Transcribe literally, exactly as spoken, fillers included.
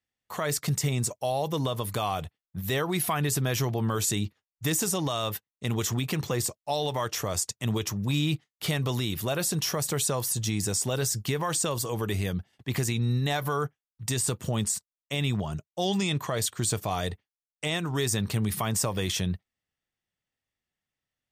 Christ contains all the love of God. There we find his immeasurable mercy. This is a love in which we can place all of our trust, in which we can believe. Let us entrust ourselves to Jesus. Let us give ourselves over to him, because he never disappoints anyone. Only in Christ crucified and risen can we find salvation.